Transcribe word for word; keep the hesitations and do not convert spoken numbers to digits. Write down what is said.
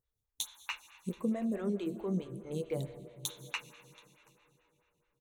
ikumi emirundi ikumi n'igana.